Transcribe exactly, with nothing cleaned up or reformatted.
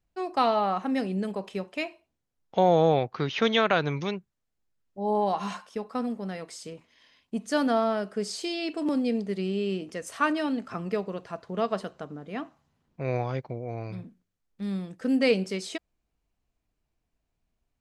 효가 한 명 있는 거 기억해? 어어, 그 효녀라는 분? 어, 아, 기억하는구나, 역시. 있잖아, 그 시부모님들이 이제 사 년 간격으로 다 돌아가셨단 말이야? 어, 아이고, 어. 응. 음, 근데 이제